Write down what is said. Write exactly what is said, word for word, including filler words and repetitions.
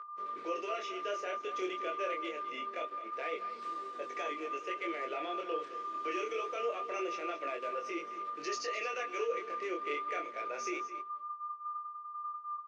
ਗੁਰਦੁਆਰਾ ਸ਼ਹੀਦਾਂ ਸਾਹਿਬ ਤੋਂ ਚੋਰੀ ਕਰਦੇ ਰੰਗੇ ਹੱਥੀਂ ਕਾਬੂ ਕੀਤਾ ਹੈ। ਅਧਿਕਾਰੀ ਨੇ ਦੱਸਿਆ ਕਿ ਮਹਿਲਾਵਾਂ ਵੱਲੋਂ ਬਜ਼ੁਰਗ ਲੋਕਾਂ ਨੂੰ ਆਪਣਾ ਨਿਸ਼ਾਨਾ ਬਣਾਇਆ ਜਾਂਦਾ ਸੀ, ਜਿਸ 'ਚ ਇਹਨਾਂ ਦਾ ਗਰੋਹ ਇਕੱਠੇ ਹੋ ਕੇ ਕੰਮ ਕਰਦਾ ਸੀ।